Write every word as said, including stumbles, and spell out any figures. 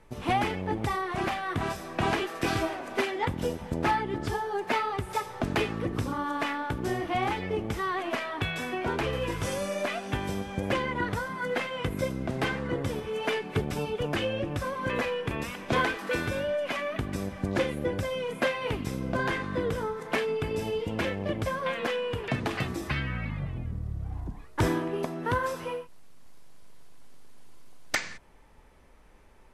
है बताया एक शर्त रखी और छोटा सा एक ख्वाब है दिखाया। जरा हौले से हमने एक खिड़की खोली, झांकती है जिसमें से बादलों की एक टोली। आगे आगे